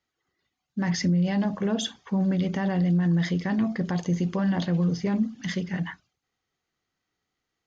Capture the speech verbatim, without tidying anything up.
Maximiliano Clos fue un militar alemán-mexicano que participó en la Revolución mexicana.